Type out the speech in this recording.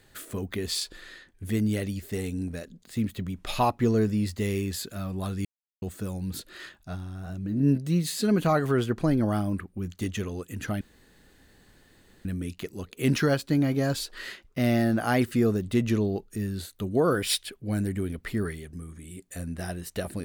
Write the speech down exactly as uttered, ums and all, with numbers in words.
focus vignette-y thing that seems to be popular these days. Uh, a lot of these films, um, and these cinematographers are playing around with digital and trying to make it look interesting, I guess. And I feel that digital is the worst when they're doing a period movie, and that is definitely